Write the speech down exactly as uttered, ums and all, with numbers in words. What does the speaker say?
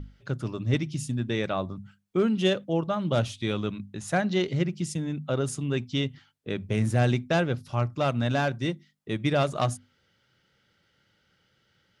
katıldın. Her ikisinde de yer aldın. Önce oradan başlayalım. Sence her ikisinin arasındaki e, benzerlikler ve farklar nelerdi? E, biraz aslında